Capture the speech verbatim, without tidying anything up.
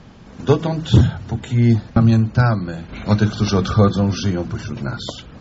Dotąd, póki pamiętamy o tych, którzy odchodzą, żyją pośród nas.